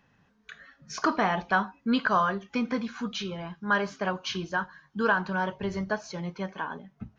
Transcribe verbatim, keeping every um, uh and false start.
Scoperta, Nicole tenta di fuggire, ma resterà uccisa durante una rappresentazione teatrale.